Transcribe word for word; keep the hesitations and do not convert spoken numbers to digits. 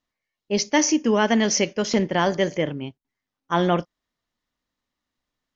Està situada en el sector central del terme, al nord-est del nucli.